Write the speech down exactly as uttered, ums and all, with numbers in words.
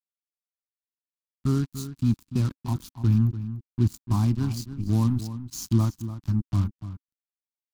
Birds keep their offspring with spiders, worms, slugs, and bugs.